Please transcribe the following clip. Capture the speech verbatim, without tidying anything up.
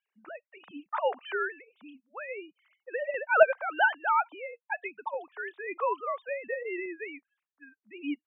but the culture is a heat way. And then, like I said, I'm not knocking it. I think the culture is, it goes without saying that it is a, the